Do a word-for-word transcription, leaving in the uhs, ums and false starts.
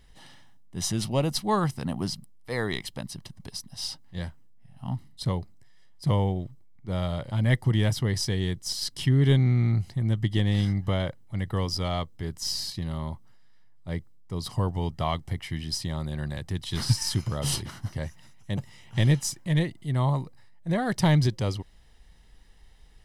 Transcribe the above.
this is what it's worth, and it was very expensive to the business. Yeah. You know? So, so the on equity, that's why I say it's cute in in the beginning, but when it grows up, it's, you know, like those horrible dog pictures you see on the internet. It's just super ugly. Okay, and and it's and it you know, and there are times it does work.